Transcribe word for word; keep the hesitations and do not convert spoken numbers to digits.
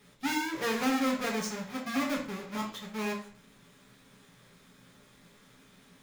He or Longo Brotherson had never thought much of wealth.